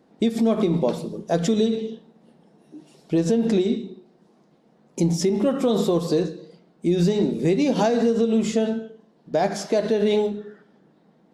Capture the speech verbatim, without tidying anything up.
if not impossible. Actually, presently in synchrotron sources, using very high resolution backscattering